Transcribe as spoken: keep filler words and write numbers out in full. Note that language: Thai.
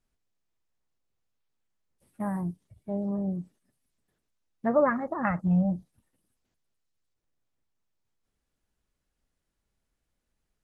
ใช่ใช่แล้วก็ล้างให้สะอาดไง